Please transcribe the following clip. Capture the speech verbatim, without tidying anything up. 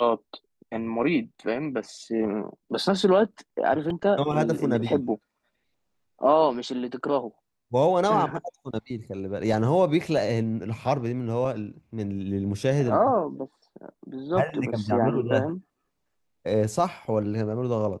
بالظبط. كان مريض فاهم، بس بس نفس الوقت عارف انت هو هدفه اللي نبيل. تحبه. اه مش اللي تكرهه. وهو نوعا ما هدفه نبيل، خلي بالك، يعني هو بيخلق إن الحرب دي من هو ال- من للمشاهد المحب. اه بس هل بالظبط اللي كان بس يعني بيعمله ده فاهم. آه، صح ولا اللي كان بيعمله ده غلط؟